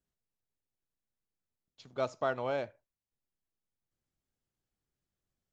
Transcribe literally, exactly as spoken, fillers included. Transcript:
Tipo Gaspar Noé?